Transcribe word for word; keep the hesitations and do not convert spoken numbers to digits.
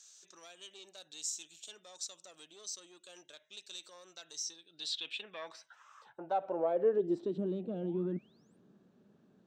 provided in the description box of the video, so you can directly click on the description box, the provided registration link, and you will